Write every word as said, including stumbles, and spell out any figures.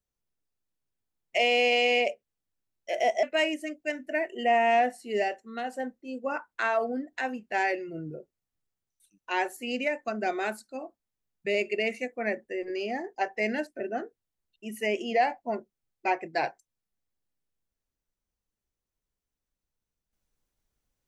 Eh, ¿En qué país se encuentra la ciudad más antigua aún habitada del mundo? A, Siria con Damasco, B, Grecia con Atenea, Atenas, perdón, y C, Irak con Bagdad.